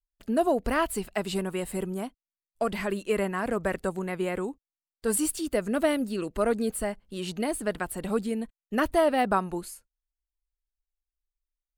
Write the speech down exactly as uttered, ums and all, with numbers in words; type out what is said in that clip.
Novou práci v Evženově firmě? Odhalí Irena Robertovu nevěru? To zjistíte v novém dílu Porodnice již dnes ve dvacet hodin na T V Bambus.